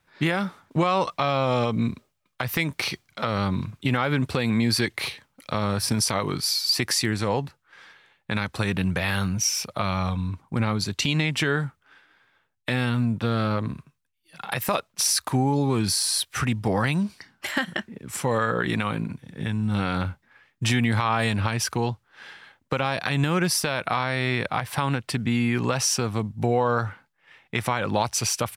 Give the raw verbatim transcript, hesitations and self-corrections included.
Yeah. Well, um, I think, um, you know, I've been playing music uh, since I was six years old, and I played in bands um, when I was a teenager. And um, I thought school was pretty boring for, you know, in, in uh, junior high and high school. But I, I noticed that I, I found it to be less of a bore if I had lots of stuff